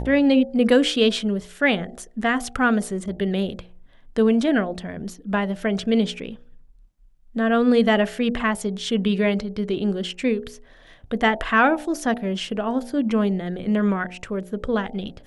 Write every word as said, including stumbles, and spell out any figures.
During the negotiation with France, vast promises had been made, though in general terms, by the French ministry. Not only that a free passage should be granted to the English troops, but that powerful succors should also join them in their march towards the Palatinate.